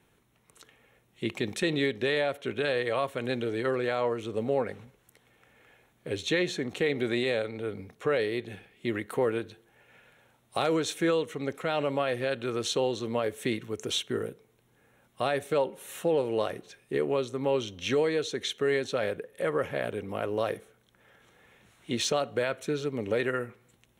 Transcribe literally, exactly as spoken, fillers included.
He continued day after day, often into the early hours of the morning. As Jason came to the end and prayed, he recorded, "I was filled from the crown of my head to the soles of my feet with the Spirit. I felt full of light. It was the most joyous experience I had ever had in my life." He sought baptism and later